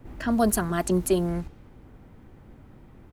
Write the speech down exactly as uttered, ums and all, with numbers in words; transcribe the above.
ข้างบนสั่งมาจริงๆ